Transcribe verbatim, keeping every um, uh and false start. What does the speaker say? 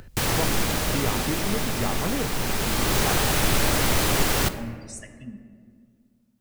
এই আপেল গুলো কি জাপানের?